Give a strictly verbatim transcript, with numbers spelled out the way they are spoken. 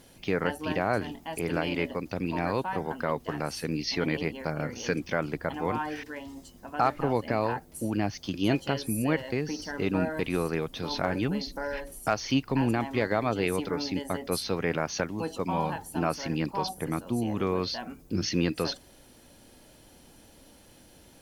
que respirar el aire contaminado provocado por las emisiones de esta central de carbón ha provocado unas quinientas muertes en un periodo de ocho años, así como una amplia gama de otros impactos sobre la salud, como nacimientos prematuros, nacimientos